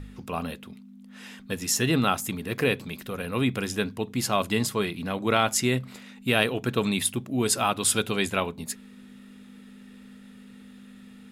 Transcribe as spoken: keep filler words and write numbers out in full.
tú planétu. Medzi sedemnástimi dekrétmi, ktoré nový prezident podpísal v deň svojej inaugurácie, je aj opätovný vstup ú es á do Svetovej zdravotníckej